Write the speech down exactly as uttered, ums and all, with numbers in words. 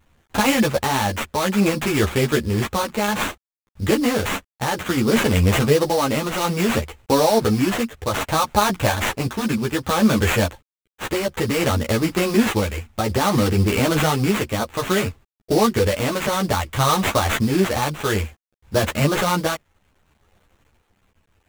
Tired of ads barging into your favorite news podcasts? Good news! Ad-free listening is available on Amazon Music, or all the music plus top podcasts included with your Prime membership. Stay up to date on everything newsworthy by downloading the Amazon Music app for free, or go to amazon dot com slash news ad free. That's Amazon dot com.